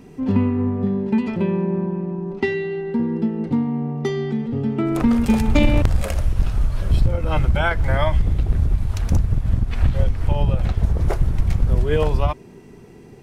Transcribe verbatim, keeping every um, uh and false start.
Start on the back now. Go ahead and pull the, the wheels off.